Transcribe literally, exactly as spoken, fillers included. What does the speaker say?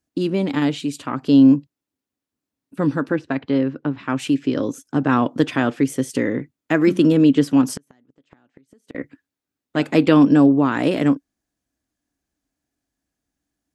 even as she's talking from her perspective of how she feels about the child-free sister, everything in me just wants to side with the child-free sister. Like, I don't know why. I don't